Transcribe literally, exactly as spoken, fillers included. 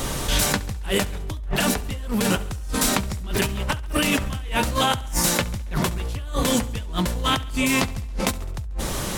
А я будто в первый раз смотрю, не отрывая глаз, как по причалу в белом платье.